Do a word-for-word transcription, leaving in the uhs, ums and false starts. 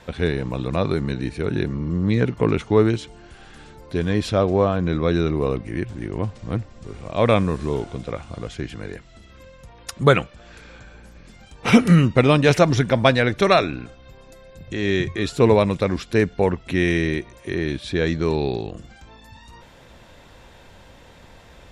Maldonado y me dice, oye, miércoles, jueves tenéis agua en el Valle del Guadalquivir. Digo, bueno, pues ahora nos lo contará a las seis y media. Bueno, perdón, ya estamos en campaña electoral. Eh, esto lo va a notar usted porque eh, se ha ido